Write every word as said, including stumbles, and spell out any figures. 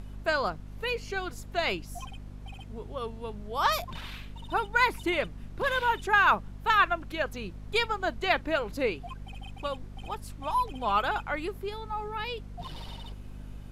fella. Face showed his face. W w what? Arrest him! Put him on trial! Find him guilty! Give him the death penalty! Well, what's wrong, Lotta? Are you feeling all right?